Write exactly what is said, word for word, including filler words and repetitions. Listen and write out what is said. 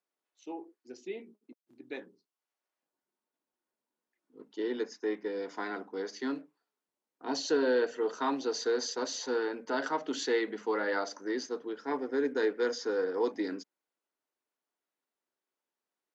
So the same, it depends. Okay, let's take a final question. As uh, Fru Hamza says, as, uh, and I have to say before I ask this, that we have a very diverse uh, audience.